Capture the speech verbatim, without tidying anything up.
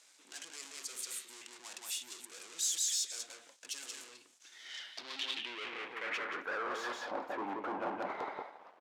Naturally, lots of definitely quite a few of those. So I generally I want you to do a project with those, so you can